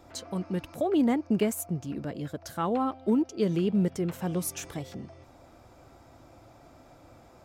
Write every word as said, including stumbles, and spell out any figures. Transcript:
und mit prominenten Gästen, die über ihre Trauer und ihr Leben mit dem Verlust sprechen.